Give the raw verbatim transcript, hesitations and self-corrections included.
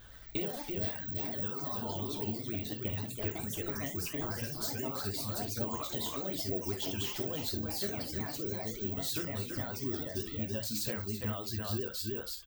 If, if, no plausible reason can be given which prevents the existence of God, or which destroys him, certainly conclude that he necessarily does exist.